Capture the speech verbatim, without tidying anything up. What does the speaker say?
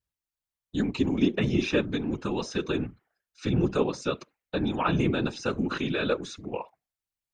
يمكن لأي شاب متوسط في المتوسط أن يعلم نفسه خلال أسبوع.